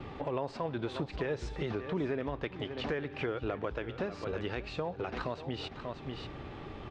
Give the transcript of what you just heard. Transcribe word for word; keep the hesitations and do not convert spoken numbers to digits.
l'ensemble de dessous de caisse et de tous les éléments techniques tels que la boîte à vitesse, la direction, la transmission, transmission